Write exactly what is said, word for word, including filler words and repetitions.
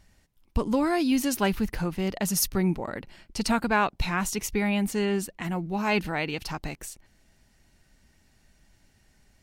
But Laura uses life with COVID as a springboard to talk about past experiences and a wide variety of topics.